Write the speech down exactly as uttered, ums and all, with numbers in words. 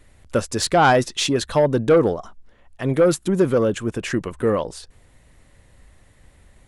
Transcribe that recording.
Thus disguised, she is called the Dodola, and goes through the village with a troop of girls.